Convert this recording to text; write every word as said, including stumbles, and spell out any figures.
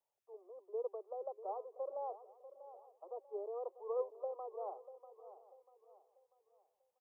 तुम्ही ब्लेड बदलायला का विसरलात? आता चेहऱ्यावर पुरळ उठलाय माझ्या.